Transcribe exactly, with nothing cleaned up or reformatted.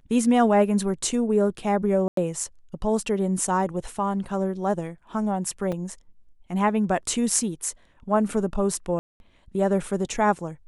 These mail wagons were two-wheeled cabriolets, upholstered inside with fawn-colored leather, hung on springs, and having but two seats, one for the postboy, the other for the traveler.